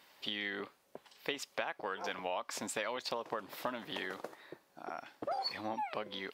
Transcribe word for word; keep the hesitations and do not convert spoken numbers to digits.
if you face backwards and walk, since they always teleport in front of you, uh, it won't bug you